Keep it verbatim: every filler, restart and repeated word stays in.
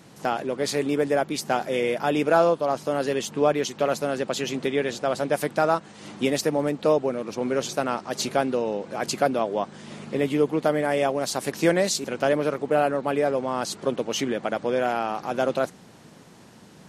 Lo que es el nivel de la pista eh, ha librado, todas las zonas de vestuarios y todas las zonas de paseos interiores está bastante afectada y en este momento, bueno, los bomberos están achicando, achicando agua. En el Judo Club también hay algunas afecciones y trataremos de recuperar la normalidad lo más pronto posible para poder a, a dar otra